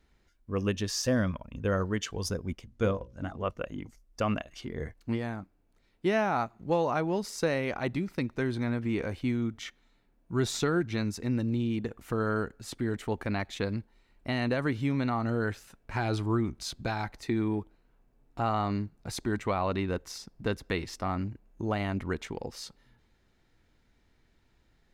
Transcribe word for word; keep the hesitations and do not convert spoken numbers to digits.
religious ceremony. There are rituals that we could build, and I love that you've done that here. Yeah. Yeah. Well, I will say, I do think there's going to be a huge resurgence in the need for spiritual connection, and every human on earth has roots back to um, a spirituality that's that's based on land rituals.